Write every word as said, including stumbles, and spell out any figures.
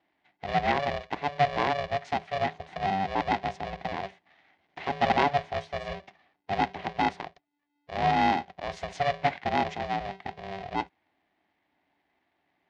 سلسلة ضحك أنا مش عارف